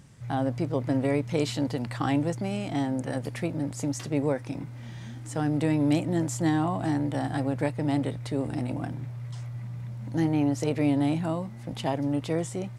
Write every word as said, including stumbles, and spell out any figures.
Uh, the people have been very patient and kind with me, and uh, the treatment seems to be working. So I'm doing maintenance now, and uh, I would recommend it to anyone. My name is Adrienne Aho from Chatham, New Jersey.